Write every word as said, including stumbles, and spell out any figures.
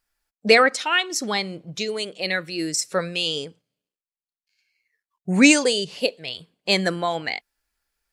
there are times when doing interviews for me really hit me in the moment.